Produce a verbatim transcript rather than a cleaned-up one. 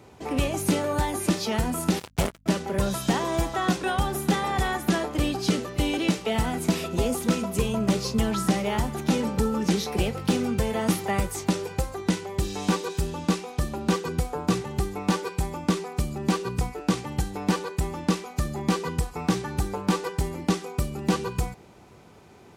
Весело сейчас. Это просто, это просто. Раз, два, три, четыре, пять. Если день начнешь зарядки, будешь крепким вырастать.